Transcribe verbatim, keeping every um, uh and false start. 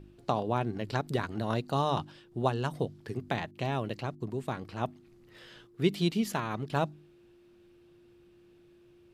ต่อวันนะครับอย่างน้อยก็วันละ หกถึงแปด แก้วนะครับคุณผู้ฟังครับวิธีที่สามครับ